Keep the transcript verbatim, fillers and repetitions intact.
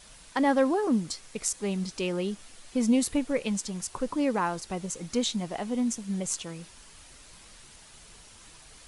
"Another wound!" exclaimed Daly, his newspaper instincts quickly aroused by this addition of evidence of mystery.